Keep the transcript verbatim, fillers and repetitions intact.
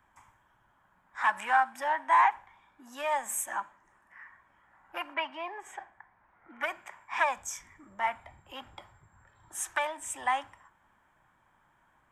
Have you observed that? Yes, it begins with H, but it spells like